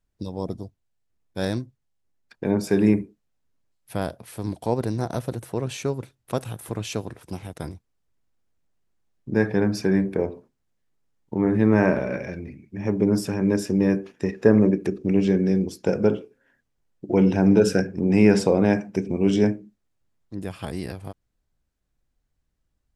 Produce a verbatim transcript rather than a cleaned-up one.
ده برضه، فاهم. كلام سليم. ففي مقابل انها قفلت فرص شغل، فتحت فرص شغل في ناحية تانية. ده كلام سليم فعلا. ومن هنا يعني نحب ننصح الناس إن هي تهتم بالتكنولوجيا إن هي المستقبل، والهندسة إن هي صانعة التكنولوجيا. دي حقيقة.